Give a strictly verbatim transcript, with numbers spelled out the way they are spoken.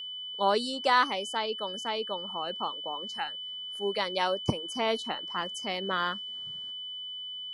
我依家喺西貢西貢海傍廣場，附近有停車場泊車嗎